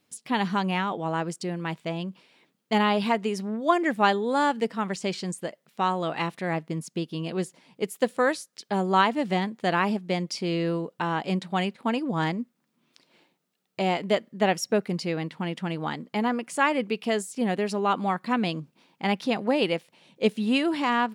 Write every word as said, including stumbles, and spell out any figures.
just kind of hung out while I was doing my thing. And I had these wonderful, I love the conversations that follow after I've been speaking. It was, it's the first uh, live event that I have been to uh, in twenty twenty-one, uh, that, that I've spoken to in twenty twenty-one. And I'm excited because, you know, there's a lot more coming and I can't wait. If, if you have